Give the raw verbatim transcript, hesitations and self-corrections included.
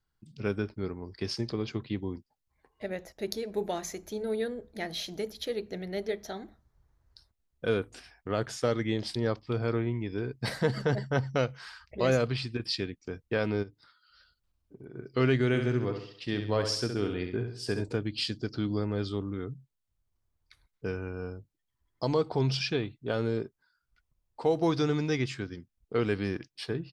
Reddetmiyorum onu. Kesinlikle o da çok iyi bir oyun. Evet, peki bu bahsettiğin oyun yani şiddet içerikli mi nedir tam? Evet. Rockstar Games'in yaptığı her oyun gibi bayağı bir Klasik. şiddet içerikli. Yani e, öyle görevleri var ki Vice'de de öyleydi. Seni tabii ki şiddet uygulamaya zorluyor. Ee, ama konusu şey yani Cowboy döneminde geçiyor diyeyim. Öyle bir şey.